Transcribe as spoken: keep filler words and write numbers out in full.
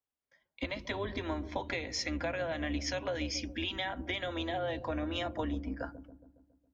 En este último enfoque se encarga de analizar la disciplina denominada economía política.